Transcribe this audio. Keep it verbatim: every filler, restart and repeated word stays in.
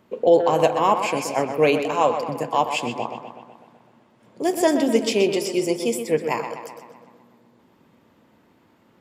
All other options are grayed out in the option bar. Let's undo the changes using History palette.